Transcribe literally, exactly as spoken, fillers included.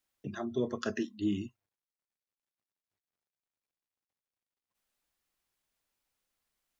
ทำตัวปกติดี